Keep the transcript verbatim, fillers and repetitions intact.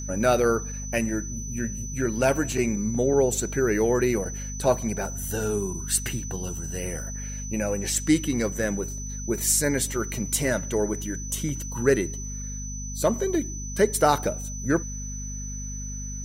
another, and you're you're you're leveraging moral superiority or talking about those people over there, you know, and you're speaking of them with with sinister contempt or with your teeth gritted. Something to take stock of. You're